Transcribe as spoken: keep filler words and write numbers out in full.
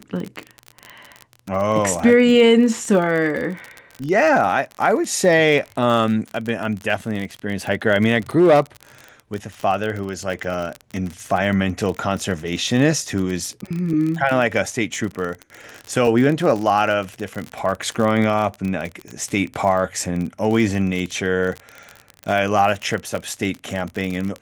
like oh, experience I, or? Yeah, I, I would say um, I've been I'm definitely an experienced hiker. I mean, I grew up with a father who was like a environmental conservationist who was mm-hmm. kind of like a state trooper. So we went to a lot of different parks growing up, and like state parks, and always in nature. Uh, a lot of trips upstate camping, and